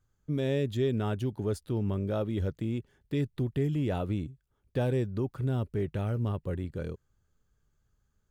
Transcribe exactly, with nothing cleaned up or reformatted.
મેં જે નાજુક વસ્તુ મંગાવી હતી તે તૂટેલી આવી ત્યારે દુઃખના પેટાળમાં પડી ગયો.